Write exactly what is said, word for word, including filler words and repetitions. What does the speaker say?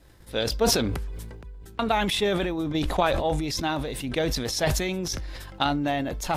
first button. And I'm sure that it would be quite obvious now that if you go to the settings and then tap